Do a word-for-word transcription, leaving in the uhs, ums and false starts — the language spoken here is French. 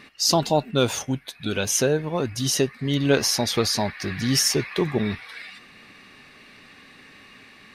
cent trente-neuf route de la Sèvre, dix-sept mille cent soixante-dix Thogon